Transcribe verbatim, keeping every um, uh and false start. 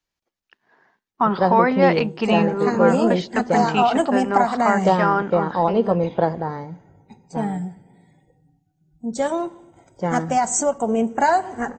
An chóirle i gníomhú gur fiste pantíocha nó cháirteán an chéile go mín prachដែរចាអញ្ចឹងអាតែសួរក៏មានប្រើ